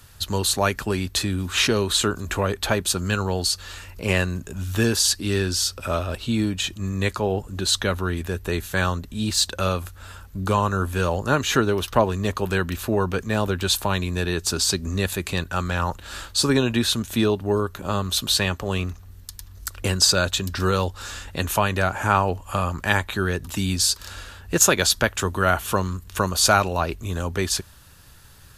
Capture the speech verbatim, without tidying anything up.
is most likely to show certain t- types of minerals, and this is a huge nickel discovery that they found east of Gonnerville. And I'm sure there was probably nickel there before, but now they're just finding that it's a significant amount. So they're going to do some field work, um, some sampling and such, and drill and find out how um, accurate these. It's like a spectrograph from from a satellite, you know, basically.